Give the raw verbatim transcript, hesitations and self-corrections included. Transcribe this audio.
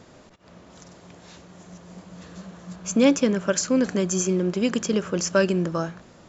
снятие на форсунок на дизельном двигателе фольксваген два